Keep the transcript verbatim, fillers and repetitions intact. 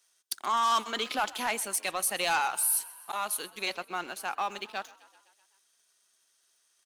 Ja, men det är klart Kajsa ska vara seriös. Alltså, du vet att man så här, ja men det är klart.